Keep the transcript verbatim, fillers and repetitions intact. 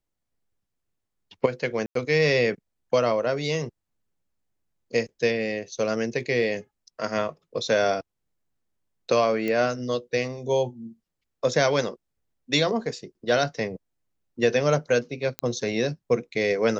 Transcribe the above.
Pues te cuento que por ahora bien, este, solamente que, ajá, o sea, todavía no tengo, o sea, bueno, digamos que sí, ya las tengo. Ya tengo las prácticas conseguidas porque, bueno,